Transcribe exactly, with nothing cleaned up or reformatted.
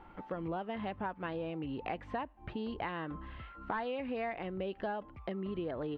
from Love and Hip Hop Miami. Accept P M. Fire hair and makeup immediately.